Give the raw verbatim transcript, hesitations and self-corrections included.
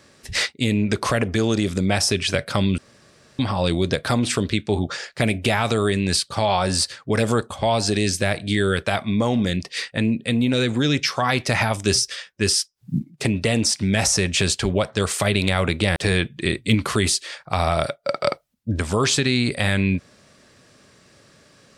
in the credibility of the message that comes from Hollywood, that comes from people who kind of gather in this cause, whatever cause it is that year at that moment. And, and, you know, they really try to have this, this condensed message as to what they're fighting out again to increase, uh, uh diversity and